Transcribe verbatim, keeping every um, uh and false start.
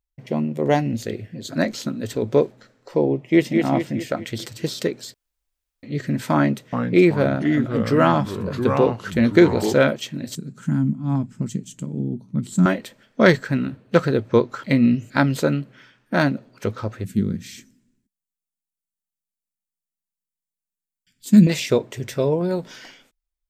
John Baranzi. It's an excellent little book called Using R for Introductory Statistics. You can find either a draft of the book in a Google search, and it's at the cram r project dot org website, or you can look at the book in Amazon and order a copy if you wish. So in this short tutorial,